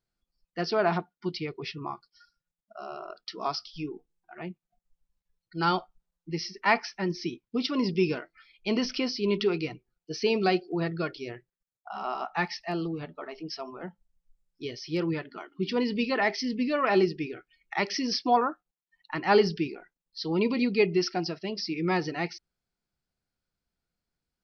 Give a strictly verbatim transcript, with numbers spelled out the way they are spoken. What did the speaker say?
That's what I have put here question mark uh, to ask you. Alright, now this is X and C. Which one is bigger? In this case you need to again the same like we had got here. uh, X L we had got, I think somewhere. Yes, here we had got. Which one is bigger? X is bigger or L is bigger? X is smaller and L is bigger. So whenever you get this kinds of things, you imagine X